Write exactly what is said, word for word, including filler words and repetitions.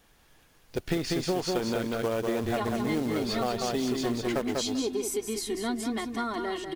The piece is also noteworthy in having numerous high C's in the treble. Le décédé ce lundi matin à l'âge de